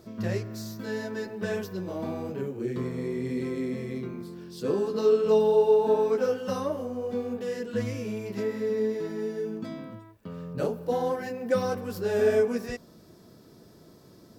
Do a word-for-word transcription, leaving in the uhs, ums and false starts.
takes them and bears them on her wings. So the Lord alone did lead him, no foreign God was there with him.